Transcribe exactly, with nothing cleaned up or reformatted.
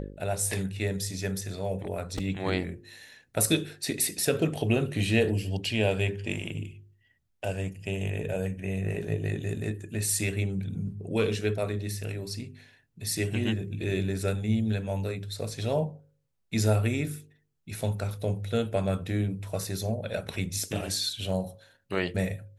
à la cinquième, sixième saison, on pourra dire Oui, que... Parce que c'est c'est c'est un peu le problème que j'ai aujourd'hui avec les avec les avec les les les les, les, les séries. Ouais, je vais parler des séries aussi. Les séries, mhm, les, les animes, les mangas et tout ça. Ces gens, ils arrivent, ils font carton plein pendant deux ou trois saisons et après ils mhm, disparaissent. Genre, oui, mais